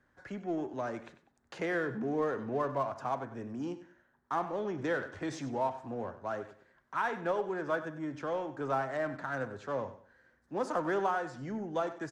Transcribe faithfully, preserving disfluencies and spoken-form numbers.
people like care more and more about a topic than me, I'm only there to piss you off more. Like, I know what it's like to be a troll because I am kind of a troll. Once I realize you like this